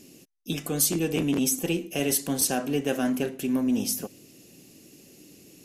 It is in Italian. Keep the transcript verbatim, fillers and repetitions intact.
Il Consiglio dei Ministri è responsabile davanti al Primo Ministro.